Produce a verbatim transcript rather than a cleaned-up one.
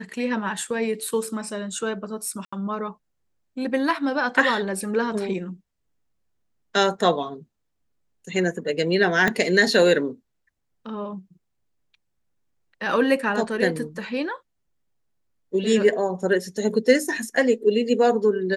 تاكليها مع شوية صوص مثلا، شوية بطاطس محمرة. اللي باللحمة بقى طبعا أح لازم لها اه طحينة. آه طبعا. طحينة تبقى جميلة معاها كأنها شاورما. اه، اقول لك على طب طريقة تمام. الطحينة. ايه قولي لي رأيك؟ اه طريقة الطحينة، كنت لسه هسألك، قولي لي برضو